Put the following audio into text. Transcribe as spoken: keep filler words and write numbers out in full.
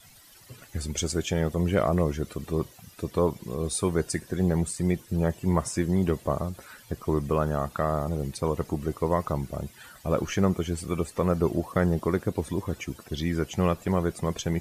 Já jsem přesvědčený o tom, že ano, že toto, toto jsou věci, které nemusí mít nějaký masivní dopad, jako by byla nějaká, já nevím, celorepubliková kampaň, ale už jenom to, že se to dostane do ucha několika posluchačů, kteří začnou nad těma věcma přemýšlet